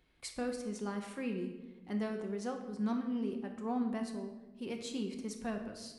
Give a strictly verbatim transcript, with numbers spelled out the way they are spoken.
exposed his life freely, and though the result was nominally a drawn battle, he achieved his purpose.